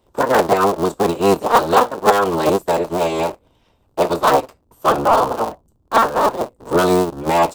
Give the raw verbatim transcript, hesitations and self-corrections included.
Figuring down was pretty easy. I love the brown lace that it had. It was like phenomenal. I love it. Really matched